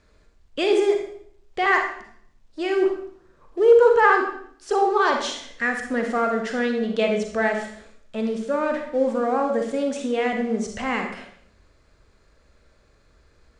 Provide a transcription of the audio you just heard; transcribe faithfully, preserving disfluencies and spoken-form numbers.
Isn't that you? Weep about so much, asked my father, trying to get his breath, and he thought over all the things he had in his pack.